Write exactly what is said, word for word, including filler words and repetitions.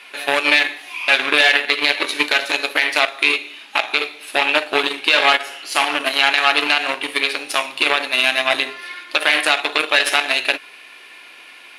Phone में video editing या कुछ भी करते हैं तो फ्रेंड्स आपकी आपके फ़ोन में कॉलिंग की आवाज़ साउंड नहीं आने वाली, ना नोटिफिकेशन साउंड की आवाज़ नहीं आने वाली। तो फ्रेंड्स आपको कोई परेशान नहीं करना।